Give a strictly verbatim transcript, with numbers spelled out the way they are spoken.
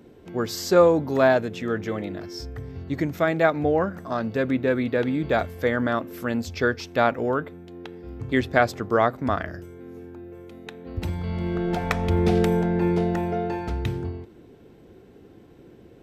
We're so glad that you are joining us. You can find out more on w w w dot fairmount friends church dot org. Here's Pastor Brock Meyer.